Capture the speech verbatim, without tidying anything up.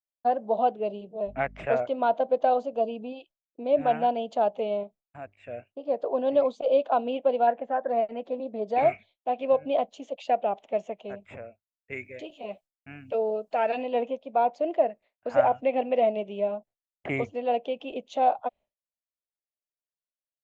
घर बहुत गरीब है। अच्छा। उसके माता-पिता उसे गरीबी में हाँ। मरना नहीं चाहते हैं। अच्छा। ठीक है? तो उन्होंने जी। उसे एक अमीर परिवार के साथ रहने के लिए भेजा है, ताकि वो हुँ। अपनी अच्छी शिक्षा प्राप्त कर सके। अच्छा, ठीक है। ठीक है? हुँ। तो तारा ने लड़के की बात सुनकर उसे हाँ। अपने घर में रहने दिया। ठीक। उसने लड़के की इच्छा अ